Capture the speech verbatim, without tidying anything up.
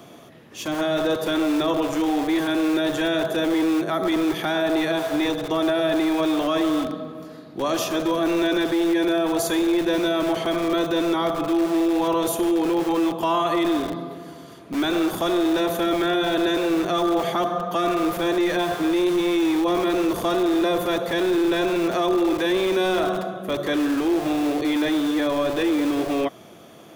شهادة نرجو بها النجاة من حال أهل الضلال والغي. وأشهد أن نبينا وسيدنا محمدًا عبده ورسوله القائل: من خلف مالا أو حقا فلأهله، ومن خلف كلا أو دينا فكله إلي ودينه